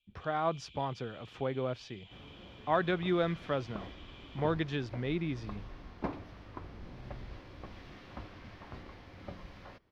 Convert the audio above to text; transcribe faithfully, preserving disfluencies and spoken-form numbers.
proud sponsor of Fuego F C. R W M Fresno, mortgages made easy.